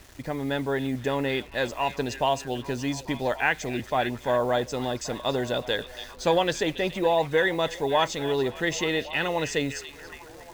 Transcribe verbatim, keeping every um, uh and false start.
become a member and you donate as often as possible, because these people are actually fighting for our rights, unlike some others out there. So I want to say thank you all very much for watching. I really appreciate it. And I want to say